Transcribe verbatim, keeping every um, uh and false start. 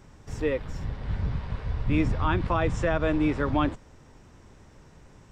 six. These, I'm five seven, these are one